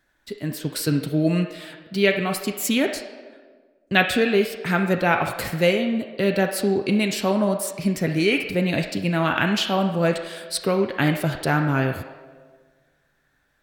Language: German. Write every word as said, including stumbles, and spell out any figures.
Entzugssyndrom diagnostiziert. Natürlich haben wir da auch Quellen äh, dazu in den Shownotes hinterlegt. Wenn ihr euch die genauer anschauen wollt, scrollt einfach da mal